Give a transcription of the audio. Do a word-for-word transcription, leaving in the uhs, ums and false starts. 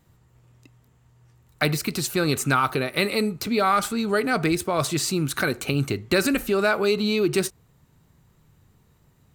I just get this feeling it's not going to, and, and to be honest with you, right now, baseball just seems kind of tainted. Doesn't it feel that way to you? It just,